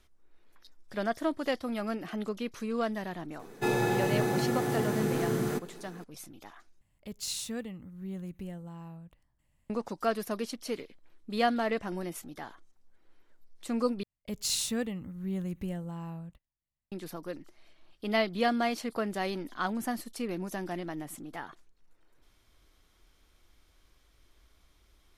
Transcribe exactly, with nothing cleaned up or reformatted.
그러나 트럼프 대통령은 한국이 부유한 나라라며 일 년에 오십억 달러는 내야 한다고 주장하고 있습니다. It shouldn't really be allowed. 중국 국가주석이 십칠 일 미얀마를 방문했습니다. 중국 미... It shouldn't really be allowed. 주석은 이날 미얀마의 실권자인 아웅산 수치 외무장관을 만났습니다.